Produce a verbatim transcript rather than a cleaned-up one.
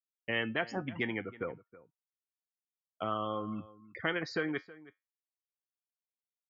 And that's the beginning of the film. Um, kind of setting the